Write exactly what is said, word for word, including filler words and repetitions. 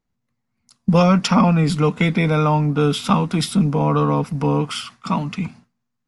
Byrdstown is located along the southeastern border of Berks County.